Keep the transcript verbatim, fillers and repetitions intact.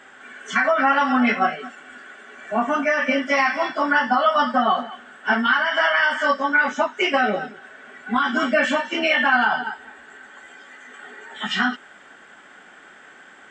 ছাগল ভেড়া মনে করে। কখন কেউ কিন্তু এখন তোমরা দলবদ্ধ হও, আর মারা যারা আছো তোমরা শক্তি ধরো, মা দুর্গা শক্তি নিয়ে দাঁড়াও।